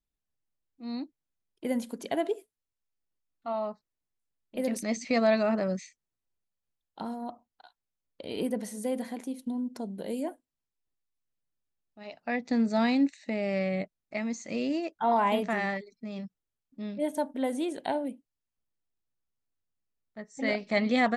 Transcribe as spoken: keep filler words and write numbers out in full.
امم. ايه ده، انت كنتي ادبي؟ اه. ايه ده انتي بس. بتنقصي فيها درجة واحدة بس. اه. ايه ده بس، ازاي دخلتي فنون تطبيقية؟ وهي art and design في ام اس اي. اه عادي. تنفع الاثنين. امم. ايه ده، طب لذيذ قوي. بس حلو. كان ليها